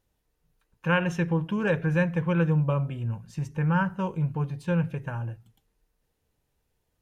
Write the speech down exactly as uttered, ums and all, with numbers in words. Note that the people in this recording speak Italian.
Tra le sepolture è presente quella di un bambino, sistemato in posizione fetale.